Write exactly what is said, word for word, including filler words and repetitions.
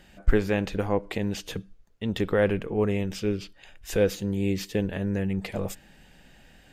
presented Hopkins to integrated audiences, first in Houston and then in California.